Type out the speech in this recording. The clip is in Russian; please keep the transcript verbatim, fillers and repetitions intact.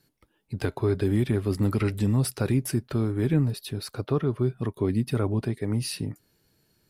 И такое доверие вознаграждено старицей той уверенностью, с которой вы руководите работой Комиссии.